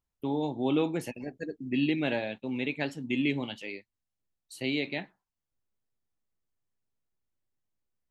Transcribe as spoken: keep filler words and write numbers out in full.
तो वो लोग ज्यादातर दिल्ली में रहे, तो मेरे ख्याल से दिल्ली होना चाहिए। सही है क्या?